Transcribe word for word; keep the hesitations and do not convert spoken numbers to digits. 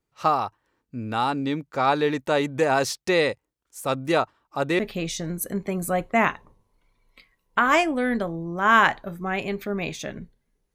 ಹಾ, ನಾನ್ ನಿಮ್ ಕಾಲೆಳಿತಾ ಇದ್ದೆ ಅಷ್ಟೇ. ಸದ್ಯ ಅದೇ notifications and things like that. I learned a lot of my information